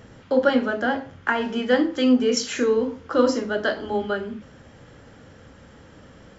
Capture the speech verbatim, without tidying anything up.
open inverted, I didn't think this through, close inverted moment.